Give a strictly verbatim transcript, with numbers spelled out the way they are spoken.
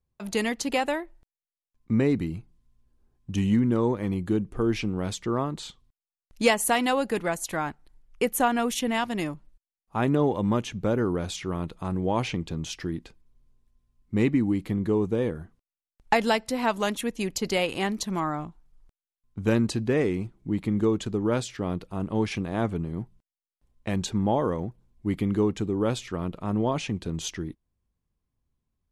have dinner together? Maybe. Do you know any good Persian restaurants? Yes, I know a good restaurant. It's on Ocean Avenue. I know a much better restaurant on Washington Street. Maybe we can go there. I'd like to have lunch with you today and tomorrow. Then today we can go to the restaurant on Ocean Avenue, and tomorrow we can go to the restaurant on Washington Street.